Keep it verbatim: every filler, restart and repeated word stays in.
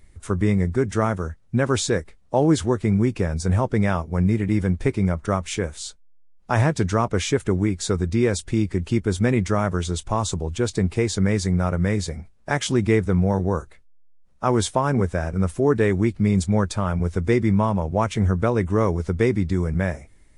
for being a good driver, never sick, always working weekends and helping out when needed, even picking up drop shifts. I had to drop a shift a week so the D S P could keep as many drivers as possible just in case Amazing Not Amazing actually gave them more work. I was fine with that, and the four-day week means more time with the baby mama watching her belly grow with the baby due in May.